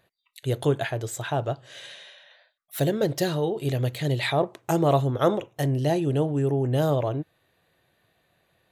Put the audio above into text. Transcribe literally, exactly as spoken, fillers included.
يقول أحد الصحابة: فلما انتهوا إلى مكان الحرب أمرهم عمرو أن لا ينوروا نارا